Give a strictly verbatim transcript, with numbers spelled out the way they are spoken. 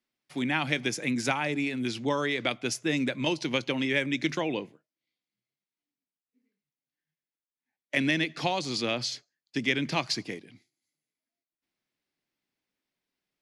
We now have this anxiety and this worry about this thing that most of us don't even have any control over. And then it causes us to get intoxicated.